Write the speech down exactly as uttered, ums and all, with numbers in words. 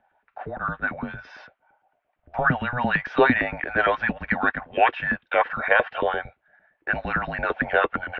quarter that was really, really exciting, and then I was able to go back and watch it after halftime, and literally nothing happened, and